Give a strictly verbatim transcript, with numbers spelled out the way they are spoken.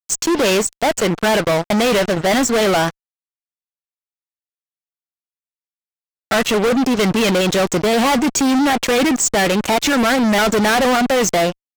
Two days, that's incredible. A native of Venezuela. Archer wouldn't even be an angel today had the team not traded starting catcher Martin Maldonado on Thursday.